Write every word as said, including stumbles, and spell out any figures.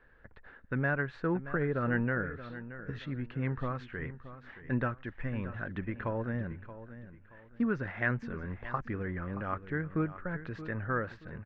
The matter so preyed on her nerves that she became prostrate, and Doctor Payne had to be called in. He was a handsome and popular young doctor who had practiced in Hurriston